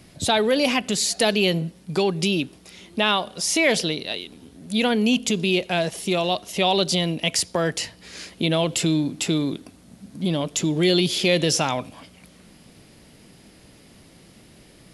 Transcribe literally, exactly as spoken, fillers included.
So I really had to study and go deep. Now, seriously, you don't need to be a theolo- theologian expert, you know, to to you know to really hear this out.